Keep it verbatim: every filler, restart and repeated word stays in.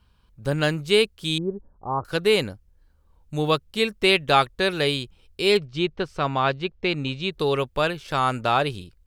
धनंजय कीर आखदे न, मुवक्किल ते डाक्टर लेई एह् जित्त समाजिक ते निजी तौर पर शानदार ही।